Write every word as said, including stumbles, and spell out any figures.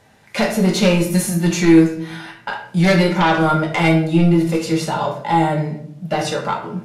cut to the chase, this is the truth, you're the problem, and you need to fix yourself, and that's your problem.